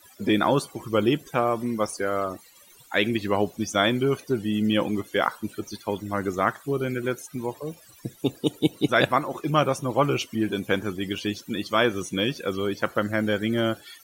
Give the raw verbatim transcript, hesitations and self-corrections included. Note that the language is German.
den Ausbruch überlebt haben, was ja eigentlich überhaupt nicht sein dürfte, wie mir ungefähr achtundvierzigtausend Mal gesagt wurde in der letzten Woche. Seit wann auch immer das eine Rolle spielt in Fantasy-Geschichten, ich weiß es nicht. Also ich habe beim Herrn der Ringe